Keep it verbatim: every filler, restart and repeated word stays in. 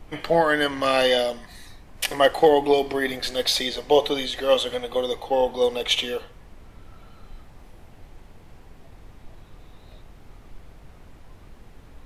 important in my um, in my Coral Glow breedings next season. Both of these girls are going to go to the Coral Glow next year.